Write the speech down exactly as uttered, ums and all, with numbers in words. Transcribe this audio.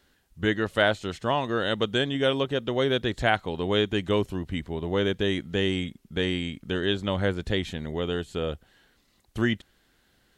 bigger, faster, stronger. And but then you got to look at the way that they tackle, the way that they go through people, the way that they they they there is no hesitation, whether it's a three